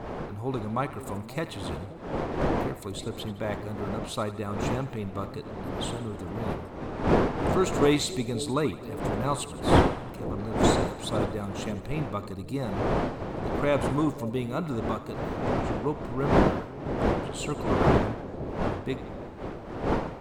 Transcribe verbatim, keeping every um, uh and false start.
and holding a microphone catches him, carefully slips him back under an upside-down champagne bucket in the center of the ring. The first race begins late after announcements. Kevin lifts the upside-down champagne bucket again. The crabs move from being under the bucket to a rope perimeter, to circle around him, a big